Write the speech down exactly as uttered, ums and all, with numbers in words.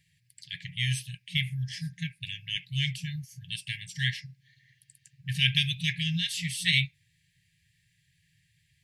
I could use the keyboard shortcut, but I'm not going to for this demonstration. If I double click on this, you see